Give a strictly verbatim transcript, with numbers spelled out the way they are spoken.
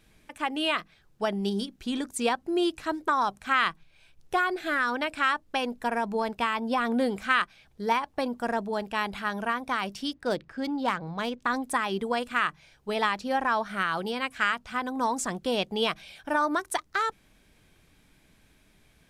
นะคะเนี่ยวันนี้พี่ลูกเจี๊ยบมีคำตอบค่ะการหาวนะคะเป็นกระบวนการอย่างหนึ่งค่ะและเป็นกระบวนการทางร่างกายที่เกิดขึ้นอย่างไม่ตั้งใจด้วยค่ะเวลาที่เราหาวเนี่ยนะคะถ้าน้องๆสังเกตเนี่ยเรามักจะอ้า